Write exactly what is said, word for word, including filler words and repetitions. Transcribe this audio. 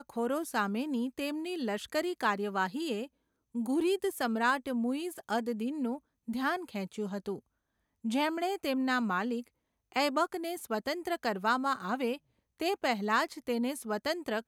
હુમલાખોરો સામેની તેમની લશ્કરી કાર્યવાહીએ ઘુરિદ સમ્રાટ મુઇઝ અદ દીનનું ધ્યાન ખેંચ્યું હતું, જેમણે તેમના માલિક ઐબકને સ્વતંત્ર કરવામાં આવે તે પહેલાં જ તેને સ્વતંત્ર